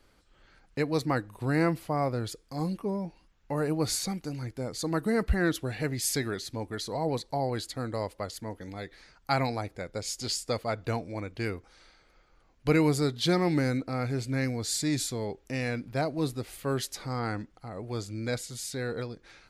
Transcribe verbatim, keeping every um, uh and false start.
It was my grandfather's uncle, or it was something like that. So my grandparents were heavy cigarette smokers, so I was always turned off by smoking. Like, I don't like that. That's just stuff I don't want to do. But it was a gentleman, uh, his name was Cecil, and that was the first time I was necessarily,